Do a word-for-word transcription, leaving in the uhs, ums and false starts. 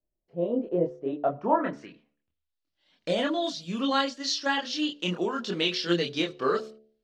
contained in a state of dormancy. Animals utilize this strategy in order to make sure they give birth